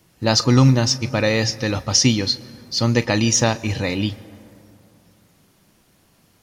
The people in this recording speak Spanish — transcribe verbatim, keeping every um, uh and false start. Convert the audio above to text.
Las columnas y paredes de los pasillos son de caliza israelí.